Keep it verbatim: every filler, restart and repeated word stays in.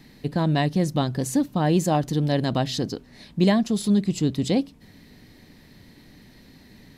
Amerikan Merkez Bankası faiz artırımlarına başladı. Bilançosunu küçültecek,